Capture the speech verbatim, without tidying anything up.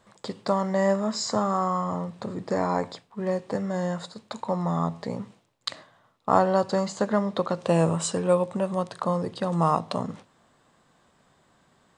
και το ανέβασα το βιντεάκι που λέτε με αυτό το κομμάτι, αλλά το Instagram μου το κατέβασε λόγω πνευματικών δικαιωμάτων.